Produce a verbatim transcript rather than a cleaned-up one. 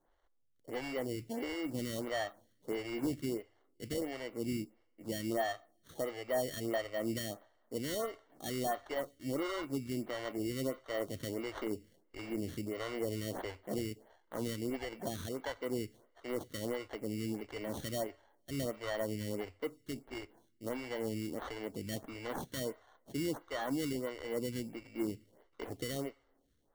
এবং জানি এখানে আমরা নিজে এটাই মনে করি যে আমরা সর্বদাই আল্লাহর বান্দা এবং আল্লাহকে মরণের পর্যন্ত আমাদের ইবাদত করার কথা বলেছে। এই জন্য শুধু রমজান মাসে করে আমরা নিজেদের গা হালকা করে সমস্ত আমল থেকে নিজেদেরকে না সরাই। আল্লাহ রাব্বুল আলামিন আমাদের প্রত্যেককে রমজানের মাসের মধ্যে ডাকি নষ্টায় সমস্ত আমল এবং ইবাদতের দিক দিয়ে